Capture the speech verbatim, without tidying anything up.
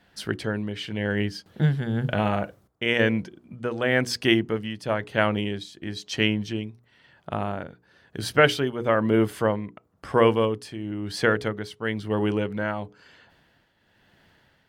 returned missionaries. Mm-hmm. Uh, and the landscape of Utah County is is changing, uh, especially with our move from Provo to Saratoga Springs, where we live now.